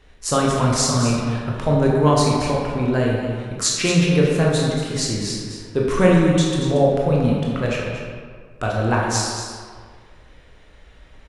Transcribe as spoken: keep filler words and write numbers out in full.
Side by side, upon the grassy plot we lay, exchanging a thousand kisses, the prelude to more poignant pleasure. But alas,